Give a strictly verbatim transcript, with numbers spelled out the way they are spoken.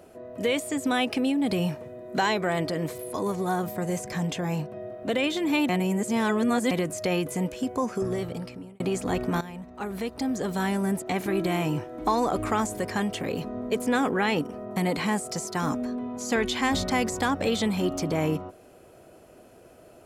This is my community, vibrant and full of love for this country. But Asian hate in the United States and people who live in communities like mine are victims of violence every day, all across the country. It's not right, and it has to stop. Search hashtag Stop Asian Hate today